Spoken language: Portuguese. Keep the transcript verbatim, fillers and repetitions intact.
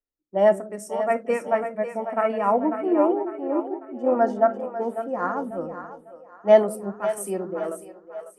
Né? Essa pessoa vai ter, vai, vai contrair algo que nunca podia imaginar, porque confiava, né, no parceiro dela.